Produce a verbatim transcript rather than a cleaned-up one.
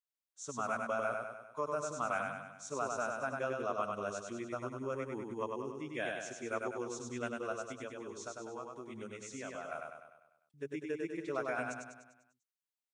Semarang Barat, Kota Semarang, Selasa tanggal delapan belas Juli tahun dua ribu dua puluh tiga sekira pukul sembilan belas tiga puluh satu waktu Indonesia Barat. Detik-detik kecelakaan